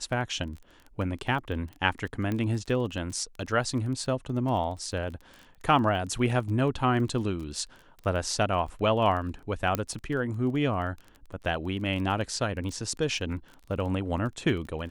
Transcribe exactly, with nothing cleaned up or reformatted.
satisfaction when the captain, after commending his diligence, addressing himself to them all, said, "Comrades, we have no time to lose. Let us set off well armed, without its appearing who we are, but that we may not excite any suspicion, let only one or two go in